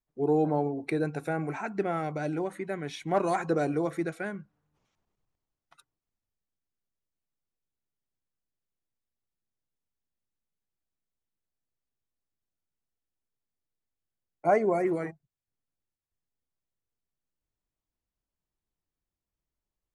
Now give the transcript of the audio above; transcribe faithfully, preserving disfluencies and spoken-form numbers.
وروما وكده انت فاهم، ولحد ما بقى اللي هو فيه ده، مش مره واحده بقى اللي هو فيه ده، فاهم. ايوه ايوه ايوه.